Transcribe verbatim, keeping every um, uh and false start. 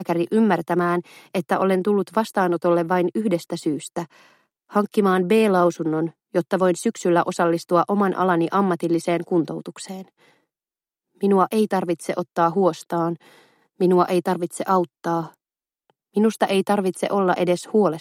lääkäri ymmärtämään, että olen tullut vastaanotolle vain yhdestä syystä, hankkimaan B-lausunnon, jotta voin syksyllä osallistua oman alani ammatilliseen kuntoutukseen. Minua ei tarvitse ottaa huostaan, minua ei tarvitse auttaa, minusta ei tarvitse olla edes huolestunut.